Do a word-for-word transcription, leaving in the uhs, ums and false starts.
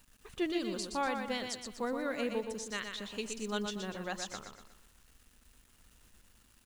Afternoon was far advanced before we were able to snatch a hasty luncheon at a restaurant.